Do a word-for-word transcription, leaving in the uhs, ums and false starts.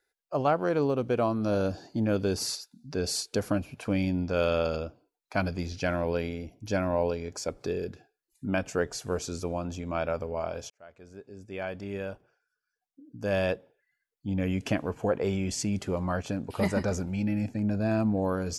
Elaborate a little bit on the, you know, this this difference between the kind of these generally generally accepted metrics versus the ones you might otherwise track. Is is the idea that, you know, you can't report A U C to a merchant because that doesn't mean anything to them, or is